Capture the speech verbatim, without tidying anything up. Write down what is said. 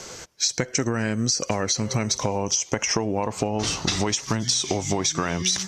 Spectrograms are sometimes called spectral waterfalls, voice prints, or voicegrams.